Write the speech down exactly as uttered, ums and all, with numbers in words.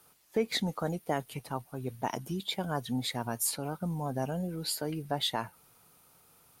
فکر می‌کنید در کتاب‌های بعدی چقدر می‌شود سراغ مادران روستایی و شهر